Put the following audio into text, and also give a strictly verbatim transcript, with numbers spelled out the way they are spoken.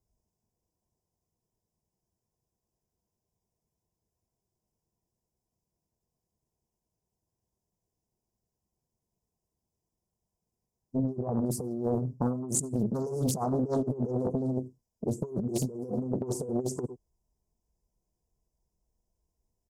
भी सही है। हम इस सारे डेवलपमेंट, इस डेवलपमेंट को सर्विस को